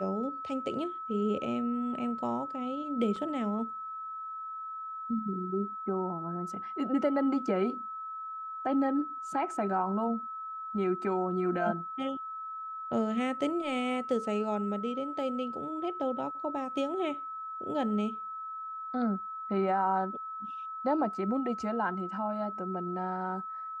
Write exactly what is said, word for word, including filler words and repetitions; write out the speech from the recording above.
kiểu thanh tĩnh á, thì em em có cái đề xuất nào không? Đi chùa mà lên Sài- đi, đi Tây Ninh đi chị. Tây Ninh sát Sài Gòn luôn, nhiều chùa nhiều Ờ đền. ha, ờ ha, tính nha, từ Sài Gòn mà đi đến Tây Ninh cũng hết đâu đó có ba tiếng ha, cũng gần nè. Ừ. Thì à, nếu mà chị muốn đi chữa lành thì thôi à, tụi mình à,